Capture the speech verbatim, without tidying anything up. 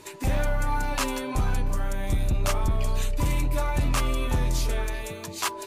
They're right in my brain, love. Think I need a change.